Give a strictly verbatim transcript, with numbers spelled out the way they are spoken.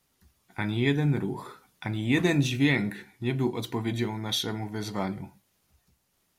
"Ani jeden ruch, ani jeden dźwięk nie był odpowiedzią naszemu wezwaniu."